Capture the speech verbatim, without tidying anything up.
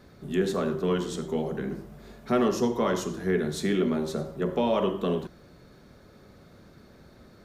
Jesaja toisessa kohden. Hän on sokaissut heidän silmänsä ja paaduttanut